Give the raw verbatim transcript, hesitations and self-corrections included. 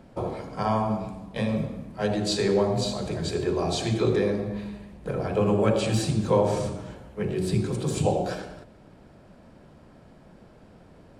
Um, and I did say once, I think I said it last week again, that I don't know what you think of when you think of the flock.